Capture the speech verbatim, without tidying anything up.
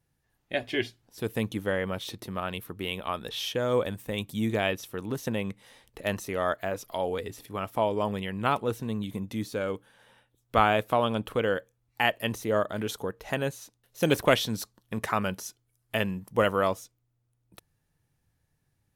Yeah, cheers. So thank you very much to Toumani for being on the show, and thank you guys for listening to N C R as always. If you want to follow along when you're not listening, you can do so by following on Twitter at N C R underscore tennis. Send us questions and comments and whatever else